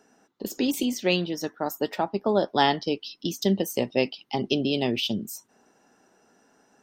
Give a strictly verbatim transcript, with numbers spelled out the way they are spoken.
The species ranges across the tropical Atlantic, eastern Pacific, and Indian Oceans.